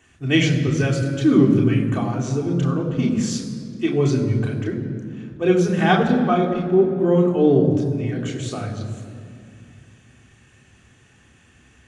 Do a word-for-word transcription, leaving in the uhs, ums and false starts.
The nation possessed two of the main causes of internal peace. It was a new country, but it was inhabited by people grown old in the exercise of